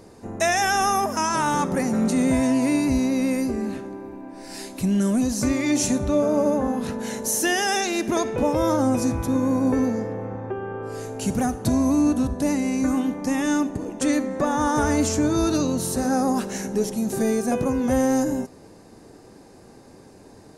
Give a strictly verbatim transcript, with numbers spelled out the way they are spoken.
Eu aprendi que não existe dor sem propósito, que pra tudo tem um tempo debaixo do céu. Deus quem fez a promessa.